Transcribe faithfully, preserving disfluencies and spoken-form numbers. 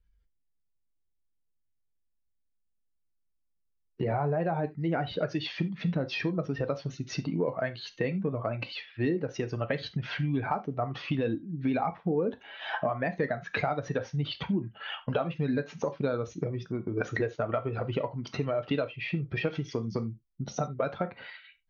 Ja, leider halt nicht. Ich also, ich finde finde halt schon, das ist ja das, was die C D U auch eigentlich denkt und auch eigentlich will, dass sie ja so 'n rechten Flügel hat und damit viele Wähler abholt. Aber man merkt ja ganz klar, dass sie das nicht tun. Und da habe ich mir letztens auch wieder das habe ich was heißt letztens, aber da habe ich habe ich auch im Thema AfD, da habe ich mich viel mit beschäftigt, so 'n so 'n interessanten Beitrag.